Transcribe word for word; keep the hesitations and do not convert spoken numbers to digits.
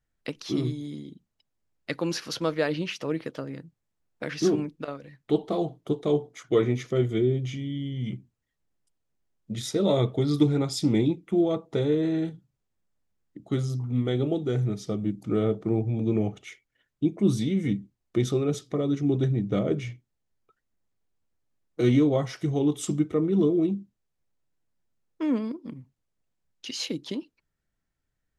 é Hum. que é como se fosse uma viagem histórica, tá ligado? Eu acho isso Não, muito da hora. total, total. Tipo, a gente vai ver de, de, sei lá, coisas do Renascimento até coisas mega modernas, sabe, para o rumo do norte. Inclusive, pensando nessa parada de modernidade, aí eu acho que rola de subir para Milão, hein? Hum, que chique, hein?